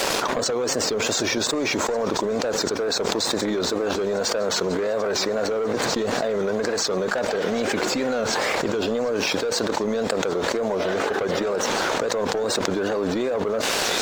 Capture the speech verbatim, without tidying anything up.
Он согласен с тем, что существующие формы документации, которые сопутствуют видеозаграждению иностранных СНГ в России на заработки, а именно миграционная карта, неэффективна и даже не может считаться документом, так как ее можно легко подделать. Поэтому он полностью поддержал идею об